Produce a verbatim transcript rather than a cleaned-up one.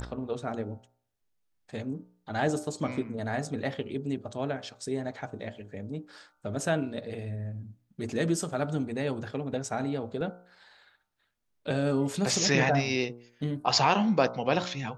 قانون متوسع عليه برضه. فاهمني؟ انا عايز استثمر في ابني، امم انا عايز من الاخر ابني يبقى طالع شخصيه ناجحه في الاخر. فاهمني؟ فمثلا آه، بتلاقيه بيصرف على ابنه من البدايه ودخله مدارس عاليه وكده، آه، وفي نفس بس الوقت بيدعمه. يعني مم. اسعارهم بقت مبالغ فيها.